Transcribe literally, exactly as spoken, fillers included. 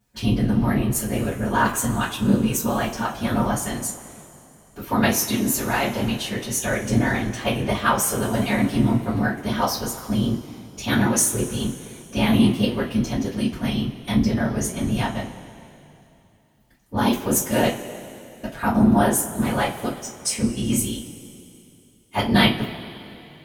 in the morning so they would relax and watch movies while I taught piano lessons. Before my students arrived, I made sure to start dinner and tidy the house so that when Aaron came home from work, the house was clean, Tanner was sleeping, Danny and Kate were contentedly playing, and dinner was in the oven. Life was good. The problem was my life looked too easy. At night,